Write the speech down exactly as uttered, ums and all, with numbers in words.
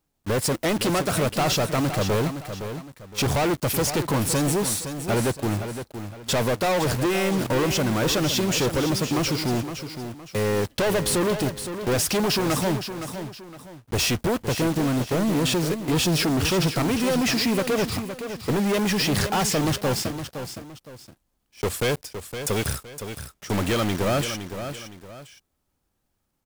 בעצם אין כמעט החלטה שאתה מקבל שיכולה להתפס כקונסנזוס על ידי כולם. עכשיו, אתה עורך דין, או לא משנה מה, יש אנשים שיכולים לעשות משהו שהוא טוב אבסולוטית, ויסכימו שהוא נכון. בשיפוט, תקן אותי אם אני טועה, יש איזשהו מכשול שתמיד יהיה מישהו שיבקר אותך. תמיד יהיה מישהו שיכעס על מה שאתה עושה. שופט, צריך, כשהוא מגיע למגרש,